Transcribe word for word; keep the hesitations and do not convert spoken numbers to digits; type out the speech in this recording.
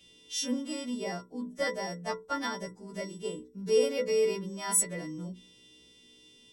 ಶೃಂಗೇರಿಯ ಉದ್ದದ ದಪ್ಪನಾದ ಕೂದಲಿಗೆ ಬೇರೆ ಬೇರೆ ವಿನ್ಯಾಸಗಳನ್ನು